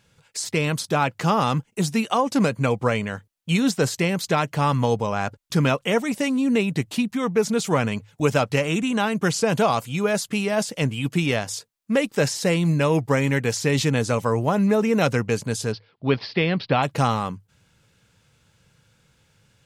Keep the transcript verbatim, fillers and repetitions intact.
Stamps dot com is the ultimate no-brainer. Use the Stamps dot com mobile app to mail everything you need to keep your business running with up to eighty-nine percent off U S P S and U P S. Make the same no-brainer decision as over one million other businesses with Stamps dot com.